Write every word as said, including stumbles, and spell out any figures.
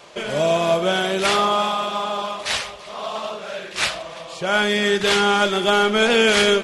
وبلا شهيد الغمر